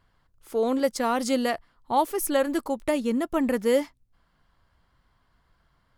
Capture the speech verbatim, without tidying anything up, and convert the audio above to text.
போன்ல சார்ஜ் இல்ல, ஆபீஸ்ல இருந்து கூப்பிட்டா என்ன பண்றது?